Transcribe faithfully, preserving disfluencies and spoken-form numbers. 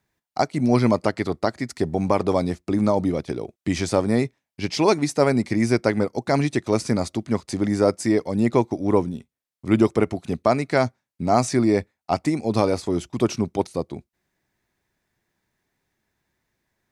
Aký môže mať takéto taktické bombardovanie vplyv na obyvateľov? Píše sa v nej, že človek vystavený kríze takmer okamžite klesne na stupňoch civilizácie o niekoľko úrovní. V ľuďoch prepukne panika, násilie a tým odhalia svoju skutočnú podstatu.